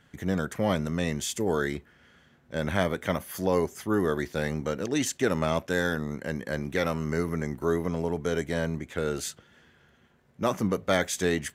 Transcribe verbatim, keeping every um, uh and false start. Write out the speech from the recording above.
You can intertwine the main story and have it kind of flow through everything, but at least get them out there and, and, and get them moving and grooving a little bit again, because nothing but Backstage